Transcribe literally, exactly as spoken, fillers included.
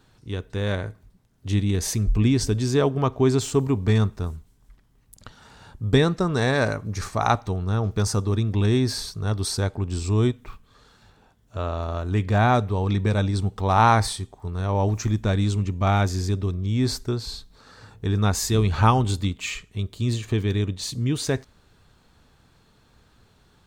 e até diria simplista, dizer alguma coisa sobre o Bentham. Bentham é, de fato, né, um pensador inglês, né, do século dezoito, uh, ligado ao liberalismo clássico, né, ao utilitarismo de bases hedonistas. Ele nasceu em Houndsditch em quinze de fevereiro de mil e setecentos.